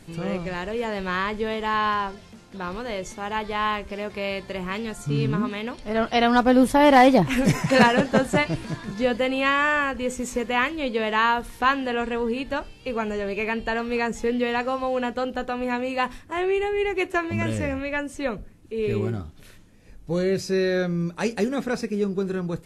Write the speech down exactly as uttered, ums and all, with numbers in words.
Hombre, claro, y además yo era... Vamos, de eso ahora ya creo que tres años, sí, mm. más o menos. Era, era una pelusa, era ella. Claro, entonces yo tenía diecisiete años y yo era fan de Los Rebujitos. Y cuando yo vi que cantaron mi canción, yo era como una tonta a todas mis amigas. Ay, mira, mira, que esta es mi Hombre, canción, es mi canción. Y... Qué bueno. Pues eh, hay, hay una frase que yo encuentro en vuestra